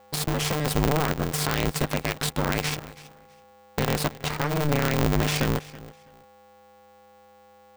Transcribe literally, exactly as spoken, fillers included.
This mission is more than scientific exploration. It is a pioneering mission